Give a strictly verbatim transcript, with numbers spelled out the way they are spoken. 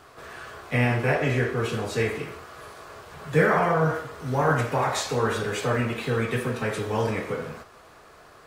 And that is your personal safety. There are large box stores that are starting to carry different types of welding equipment.